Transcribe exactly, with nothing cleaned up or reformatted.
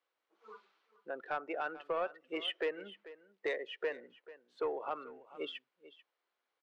Und dann kam die Antwort, ich bin, der ich bin. Soham, ich